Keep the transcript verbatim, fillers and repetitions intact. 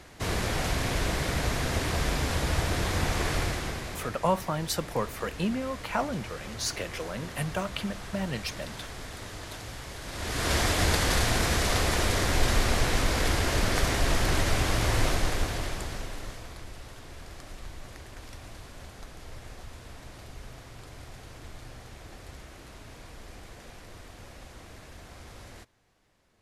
Offered offline support for email, calendaring, scheduling, and document management.